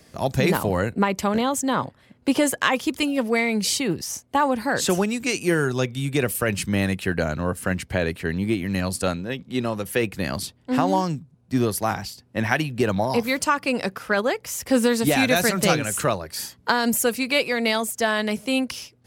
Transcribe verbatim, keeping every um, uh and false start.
I'll pay no. for it. My toenails? No. Because I keep thinking of wearing shoes. That would hurt. So when you get your, like, you get a French manicure done or a French pedicure and you get your nails done, you know, the fake nails, mm-hmm. how long do those last? And how do you get them off? If you're talking acrylics, because there's a yeah, few different things. Yeah, that's what I'm talking, acrylics. Um, so if you get your nails done, I think